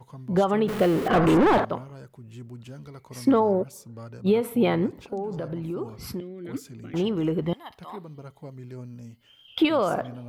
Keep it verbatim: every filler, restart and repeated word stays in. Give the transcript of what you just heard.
கவனித்தல் அப்படின்னு அர்த்தம். Snow S N O W snow பனி விழுகுதுன்னு அர்த்தம். கியூர்